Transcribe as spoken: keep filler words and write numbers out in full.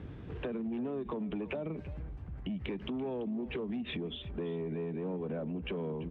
terminó de completar y que tuvo muchos vicios de, de, de obra, mucho,